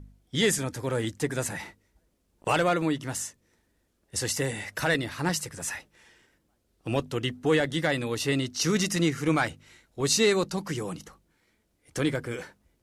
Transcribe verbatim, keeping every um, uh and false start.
イエスのところへ行ってください。我々も行きます。そして彼に話してください。もっと律法や議会の教えに忠実に振る舞い、教えを説くようにと。とにかく